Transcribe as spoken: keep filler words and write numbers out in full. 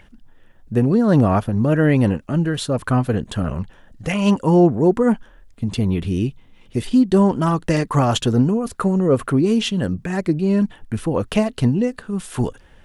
Then wheeling off and muttering in an under-self-confident tone, "Dang old Roper," continued he, "if he don't knock that cross to the north corner of creation and back again before a cat can lick her foot."